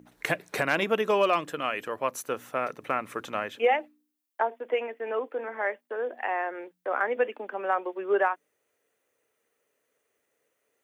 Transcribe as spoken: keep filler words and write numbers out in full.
Can, can anybody go along tonight, or what's the uh, the plan for tonight? Yes, that's the thing. It's an open rehearsal, um, so anybody can come along, but we would ask